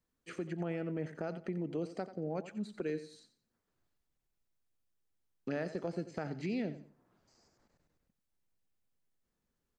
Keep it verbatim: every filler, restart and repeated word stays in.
foi de manhã no mercado, o Pingo Doce tá com ótimos preços. É, você gosta de sardinha?